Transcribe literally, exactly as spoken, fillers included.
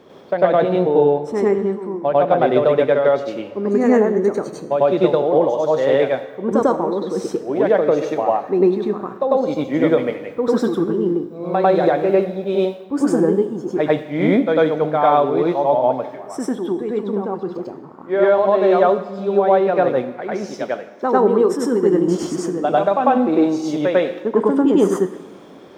上高天父，親愛的天父，我今日嚟到你嘅腳前，我們現在來到你的腳前，我知道保羅所寫嘅，我們知道保羅所寫，每一句說話，每一句話都是主嘅命令，都是主的命令，唔係人嘅意見，不是人的意見，係主對眾教會所講嘅說話，是主對眾教會所講嘅話，讓我哋有智慧嘅靈，啟示嘅靈，讓我們有智慧嘅靈，啟示嘅靈，能夠分辨是非，能夠分辨是非。